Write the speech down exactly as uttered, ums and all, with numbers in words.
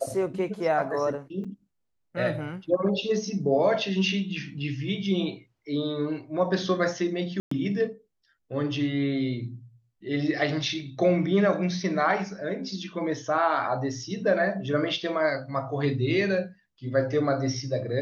Sei o que que é agora. É, uhum. Geralmente nesse bot a gente divide em, em uma pessoa vai ser meio que o líder, onde ele, a gente combina alguns sinais antes de começar a descida, né? Geralmente tem uma, uma corredeira que vai ter uma descida grande,